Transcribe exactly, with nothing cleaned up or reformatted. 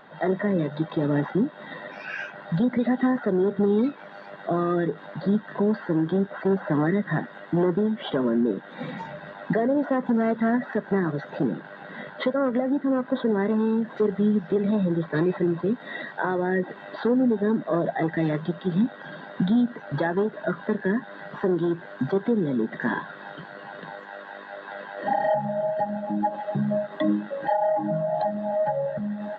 अलका याग्निक की आवाज में। गीत लिखा था समीर ने और गीत को संगीत से संवारा था नदीम श्रवण ने। गाने में साथ निभाया था सपना अवस्थी ने। श्रोताओं, अगला गीत हम आपको सुना रहे हैं फिर भी दिल है हिंदुस्तानी फिल्म से। आवाज सोनू निगम और अलका याग्निक की है। गीत जावेद अख्तर का, संगीत जतिन ललित का।